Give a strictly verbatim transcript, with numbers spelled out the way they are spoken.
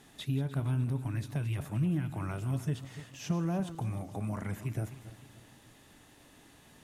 sí acabando con esta diafonía, con las voces solas como, como recitación.